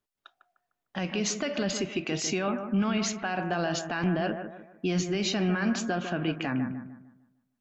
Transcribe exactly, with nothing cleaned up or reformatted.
Aquesta classificació no és part de l'estàndard i es deixa en mans del fabricant.